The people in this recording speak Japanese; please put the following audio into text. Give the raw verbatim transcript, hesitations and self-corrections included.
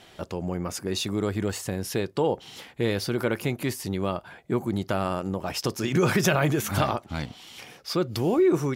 だと思いますが、石黒博先生と、えー、それから研究室にはよく似たのが一ついるわけじゃないですか、はいはい、それどういうふう